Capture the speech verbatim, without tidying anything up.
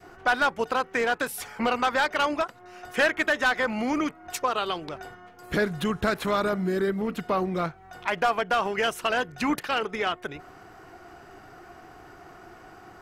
पहला पुत्रा तेरा ते सिमरन दा विआह कराऊंगा, फिर किते जाके मुंह नूं छुआरा लाऊंगा, फिर झूठा छुआरा मेरे मुंह च पाऊंगा। एडा वड्डा हो गया सालिया, झूठ खाण दी आदत नहीं।